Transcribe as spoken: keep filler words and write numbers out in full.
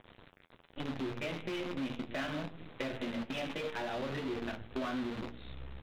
insurgente mexicano perteneciente a la Orden de San Juan de Dios.